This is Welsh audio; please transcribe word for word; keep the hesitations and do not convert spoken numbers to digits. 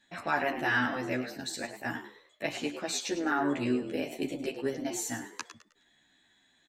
Chwarae'n dda oedd e wythnos diwetha, felly cwestiwn mawr yw beth fydd yn digwydd nesaf.